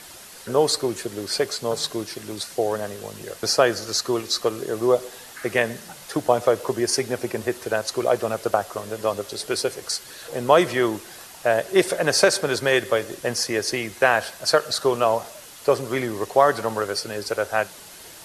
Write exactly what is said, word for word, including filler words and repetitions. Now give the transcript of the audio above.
No school should lose six, no school should lose four in any one year. The size of the school at Scoil Iargua, again, two point five could be a significant hit to that school. I don't have the background, I don't have the specifics. In my view, uh, if an assessment is made by the N C S E that a certain school now doesn't really require the number of S N As that it had